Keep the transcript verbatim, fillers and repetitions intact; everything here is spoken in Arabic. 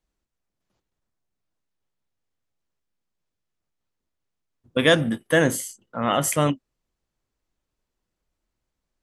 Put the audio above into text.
بجد التنس انا اصلا.